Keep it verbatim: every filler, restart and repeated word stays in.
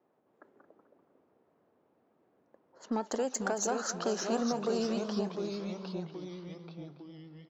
смотреть казахские фильмы боевики